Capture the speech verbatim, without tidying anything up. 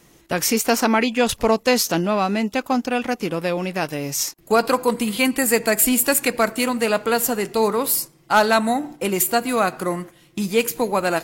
Taxistas amarillos protestan nuevamente contra el retiro de unidades. Cuatro contingentes de taxistas que partieron de la Plaza de Toros, Álamo, el Estadio Akron y Expo Guadalajara